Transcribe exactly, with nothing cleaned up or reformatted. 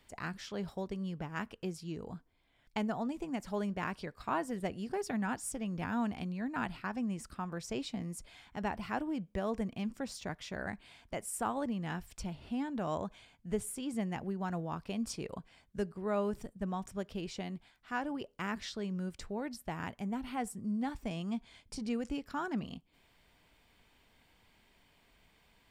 actually holding you back is you. And the only thing that's holding back your cause is that you guys are not sitting down and you're not having these conversations about how do we build an infrastructure that's solid enough to handle the season that we want to walk into, the growth, the multiplication. How do we actually move towards that? And that has nothing to do with the economy.